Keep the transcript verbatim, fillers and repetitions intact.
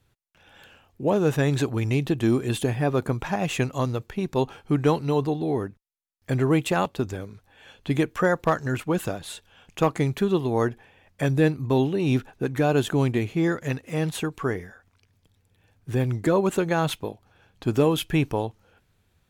One of the things that we need to do is to have a compassion on the people who don't know the Lord, and to reach out to them, to get prayer partners with us, talking to the Lord, and then believe that God is going to hear and answer prayer. Then go with the gospel to those people